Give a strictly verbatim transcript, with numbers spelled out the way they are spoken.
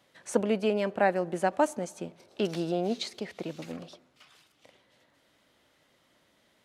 с соблюдением правил безопасности и гигиенических требований.